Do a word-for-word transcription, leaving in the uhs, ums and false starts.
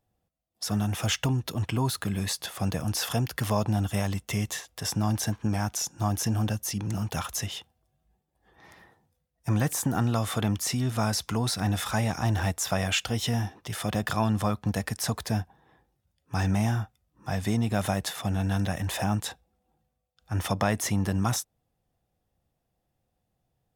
sondern verstummt und losgelöst von der uns fremd gewordenen Realität des neunzehnten März neunzehnhundertsiebenundachtzig. Im letzten Anlauf vor dem Ziel war es bloß eine freie Einheit zweier Striche, die vor der grauen Wolkendecke zuckte, mal mehr, mal weniger weit voneinander entfernt, an vorbeiziehenden Masten,